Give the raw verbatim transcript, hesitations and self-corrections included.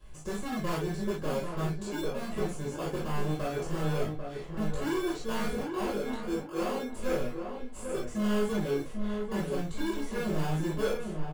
Stefan bought into the Gulf frontier princes of the Bali Barataya, and Tui which lies in island with Grand Tour, six miles in length, and from two to three miles in width.